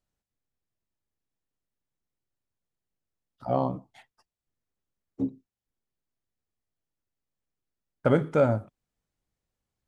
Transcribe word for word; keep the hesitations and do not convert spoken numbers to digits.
اه. طب انت